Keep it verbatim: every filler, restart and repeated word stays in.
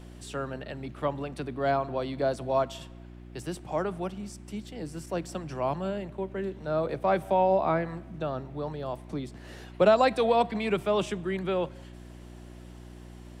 sermon and me crumbling to the ground while you guys watch. Is this part of what he's teaching? Is this like some drama incorporated? No, if I fall, I'm done. Wheel me off, please. But I'd like to welcome you to Fellowship Greenville.